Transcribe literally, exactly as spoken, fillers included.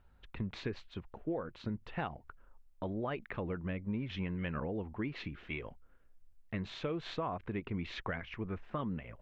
consists of quartz and talc, a light-colored magnesian mineral of greasy feel, and so soft that it can be scratched with a thumbnail.